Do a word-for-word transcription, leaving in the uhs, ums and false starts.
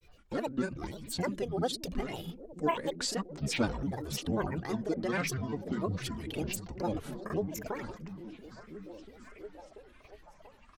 Evidently, something was to pay, for except the sound of the storm and the dashing of the ocean against the bluff, I was trapped.